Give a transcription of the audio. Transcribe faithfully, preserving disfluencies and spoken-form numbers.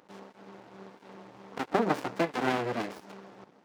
Какой высоты Эверест?